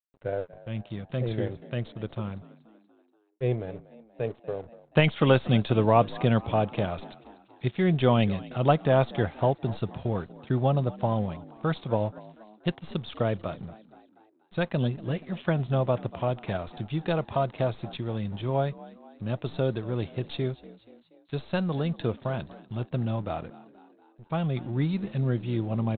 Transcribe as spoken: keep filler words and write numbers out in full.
That. Thank you. Thanks Amen. for thanks for the time. Amen. Thanks, bro. Thanks for listening to the Rob Skinner podcast. If you're enjoying it, I'd like to ask your help and support through one of the following. First of all, hit the subscribe button. Secondly, let your friends know about the podcast. If you've got a podcast that you really enjoy, an episode that really hits you, just send the link to a friend and let them know about it. And finally, read and review one of my